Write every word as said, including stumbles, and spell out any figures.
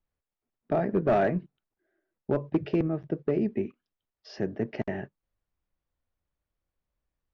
"By the by, what became of the baby?" said the cat.